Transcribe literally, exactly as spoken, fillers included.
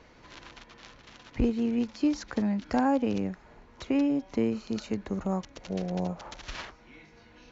переведи с комментариев три тысячи дураков